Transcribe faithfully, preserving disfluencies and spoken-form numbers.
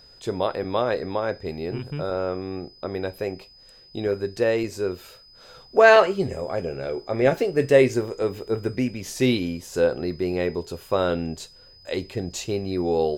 To my, in my, in my opinion, mm-hmm. um, I mean, I think, you know, the days of, well, you know, I don't know. I mean, I think the days of, of, of the B B C certainly being able to fund a continual